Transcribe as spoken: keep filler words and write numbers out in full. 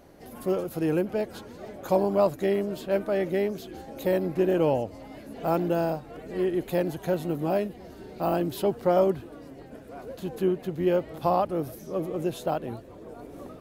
For, for the Olympics, Commonwealth Games, Empire Games, Ken did it all. And uh, Ken's a cousin of mine, and I'm so proud to, to, to be a part of, of, of this statue.